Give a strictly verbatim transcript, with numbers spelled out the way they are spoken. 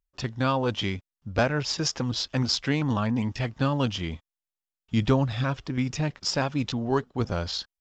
technology, better systems and streamlining technology. You don't have to be tech-savvy to work with us.